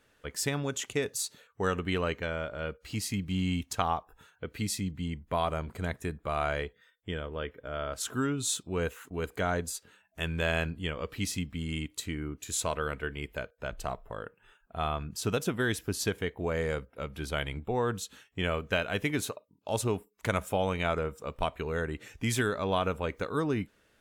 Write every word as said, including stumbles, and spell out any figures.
like sandwich kits where it'll be like a, a P C B top, a P C B bottom connected by, you know, like uh, screws with with guides, and then, you know, a P C B to to solder underneath that that top part. Um, so that's a very specific way of, of designing boards, you know, that I think is also kind of falling out of, of popularity. These are a lot of like the early